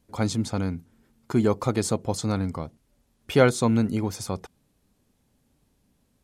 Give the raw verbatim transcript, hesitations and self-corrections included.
관심사는 그 역학에서 벗어나는 것, 피할 수 없는 이곳에서